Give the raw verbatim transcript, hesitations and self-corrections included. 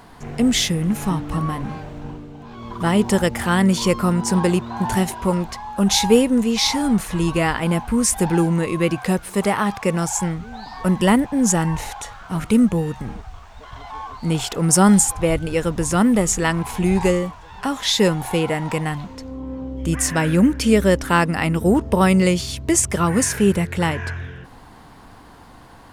im schönen Vorpommern. Weitere Kraniche kommen zum beliebten Treffpunkt und schweben wie Schirmflieger einer Pusteblume über die Köpfe der Artgenossen und landen sanft auf dem Boden. Nicht umsonst werden ihre besonders langen Flügel auch Schirmfedern genannt. Die zwei Jungtiere tragen ein rotbräunlich bis graues Federkleid.